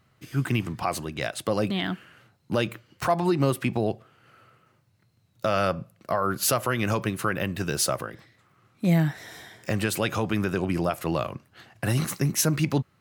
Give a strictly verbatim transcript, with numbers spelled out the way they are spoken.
who can even possibly guess? But like, yeah. like probably most people uh, are suffering and hoping for an end to this suffering. Yeah. And just like hoping that they will be left alone. And I think, think some people